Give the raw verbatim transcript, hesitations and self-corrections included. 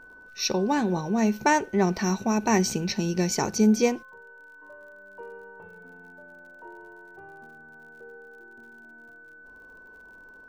手腕往外翻，让它花瓣形成一个小尖尖。